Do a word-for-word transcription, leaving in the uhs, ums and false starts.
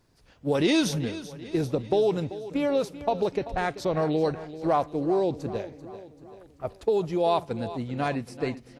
What is new is the bold and fearless public attacks on our Lord throughout the world today. I've told you often that the United States